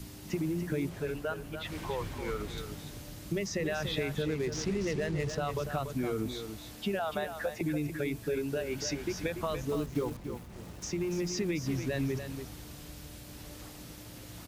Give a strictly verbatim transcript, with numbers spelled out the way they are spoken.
Twitter kayıtlarından hiç mi korkmuyoruz? Mesela şeytanı ve seni neden hesaba katmıyoruz? Kiramen katibinin kayıtlarında eksiklik ve fazlalık yok. Silinmesi ve gizlenmesi